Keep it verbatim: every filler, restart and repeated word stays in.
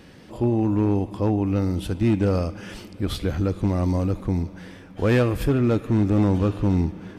قولوا قولا سديدا يصلح لكم أعمالكم ويغفر لكم ذنوبكم